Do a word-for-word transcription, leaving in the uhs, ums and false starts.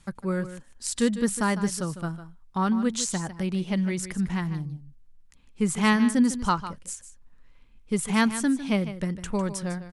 Warkworth stood beside the sofa, on which sat Lady Henry's companion, his hands in his pockets, his handsome head bent towards her,